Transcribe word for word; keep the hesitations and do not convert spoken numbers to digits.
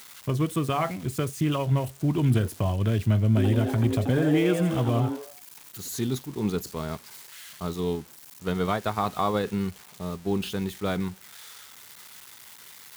Was würdest du sagen? Ist das Ziel auch noch gut umsetzbar, oder? Ich meine, wenn man jeder kann die Tabelle lesen, aber... Das Ziel ist gut umsetzbar, ja. Also, wenn wir weiter hart arbeiten, äh, bodenständig bleiben,